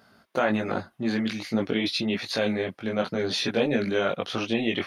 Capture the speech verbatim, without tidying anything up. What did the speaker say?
Танина незамедлительно провести неофициальное пленарное заседание для обсуждения реформы.